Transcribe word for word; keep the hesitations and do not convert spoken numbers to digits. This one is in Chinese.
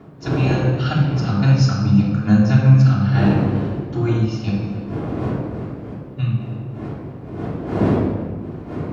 这边汉场更少一点，可能战功场还多一些。